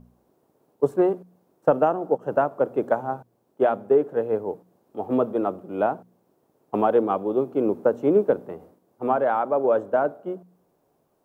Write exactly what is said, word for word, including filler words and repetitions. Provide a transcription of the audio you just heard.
उसने सरदारों को खिताब करके कहा कि आप देख रहे हो मोहम्मद बिन अब्दुल्ला हमारे माबूदों की नुक्ताचीनी करते हैं, हमारे आबा व अजदाद की